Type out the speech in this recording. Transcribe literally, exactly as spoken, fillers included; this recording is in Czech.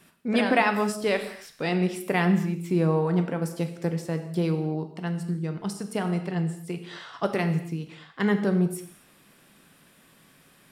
nepravostiach spojených s tranzíciou, o nepravostiach, ktoré sa dejú trans ľuďom, o sociálnej tranzícii, o tranzícii anatomickej,